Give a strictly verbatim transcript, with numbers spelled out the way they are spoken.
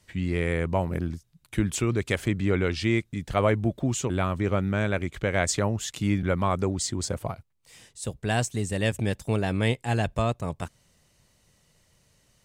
Puis, euh, bon, mais culture de café biologique. Il travaille beaucoup sur l'environnement, la récupération, ce qui est le mandat aussi au C F R. Sur place, les élèves mettront la main à la pâte en partant.